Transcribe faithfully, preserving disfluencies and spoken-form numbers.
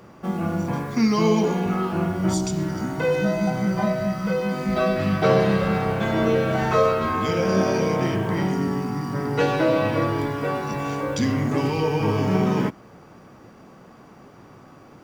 close to you. Let it be to know